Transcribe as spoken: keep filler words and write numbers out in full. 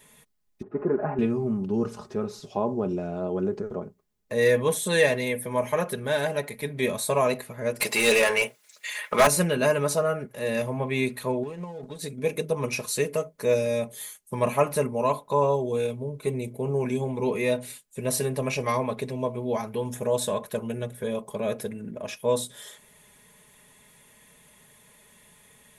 تفتكر الاهل لهم دور في اختيار الصحاب ولا ولا انت ايه رايك؟ إيه، بص يعني في مرحلة ما أهلك أكيد بيأثروا عليك في حاجات كتير يعني. بحس إن الأهل مثلا آه، هما بيكونوا جزء كبير جدا من شخصيتك آه، في مرحلة المراهقة، وممكن يكونوا ليهم رؤية في الناس اللي أنت ماشي معاهم. أكيد هما بيبقوا عندهم فراسة أكتر منك في قراءة الأشخاص.